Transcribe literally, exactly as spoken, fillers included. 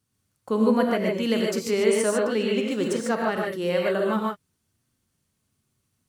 குங்குமத்தை நெத்தியில வச்சுட்டு செவத்துல இடுக்கி வச்சிருக்கா பாரு, கேவலமா.